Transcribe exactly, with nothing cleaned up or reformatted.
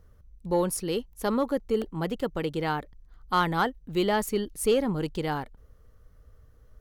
போன்ஸ்லே சமூகத்தில் மதிக்கப்படுகிறார், ஆனால் விலாஸில் சேர மறுக்கிறார்.